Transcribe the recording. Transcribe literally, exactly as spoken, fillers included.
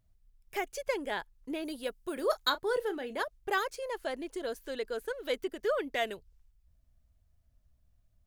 ఖచ్చితంగా! నేను ఎప్పుడూ అపూర్వమైన, ప్రాచీన ఫర్నిచర్ వస్తువుల కోసం వెతుకుతూ ఉంటాను.